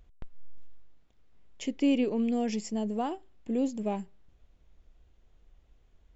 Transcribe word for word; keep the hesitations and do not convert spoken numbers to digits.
четыре умножить на два плюс два